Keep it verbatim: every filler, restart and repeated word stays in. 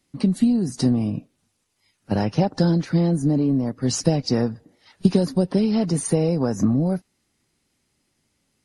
confused to me. But I kept on transmitting their perspective because what they had to say was more